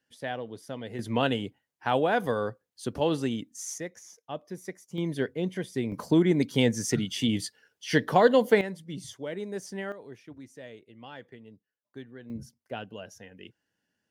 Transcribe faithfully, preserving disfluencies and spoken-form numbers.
saddled with some of his money. However, supposedly six up to six teams are interested, including the Kansas City Chiefs. Should Cardinal fans be sweating this scenario, or should we say, in my opinion, good riddance, God bless, Andy?